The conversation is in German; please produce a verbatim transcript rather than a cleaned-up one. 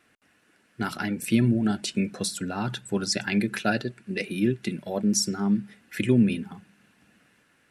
Nach einem viermonatigen Postulat wurde sie eingekleidet und erhielt den Ordensnamen Philomena.